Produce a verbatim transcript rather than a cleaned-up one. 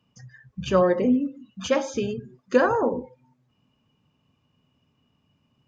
Jordan, Jesse, go!